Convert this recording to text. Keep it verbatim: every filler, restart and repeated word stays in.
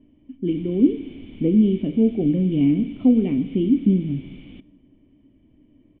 Liền đối, lễ nghi phải vô cùng đơn giản, không lãng phí như vậy.